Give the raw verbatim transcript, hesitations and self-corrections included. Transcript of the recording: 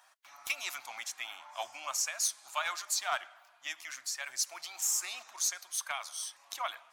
Quem eventualmente tem algum acesso vai ao judiciário. E aí o que o judiciário responde em cem por cento dos casos? Que olha,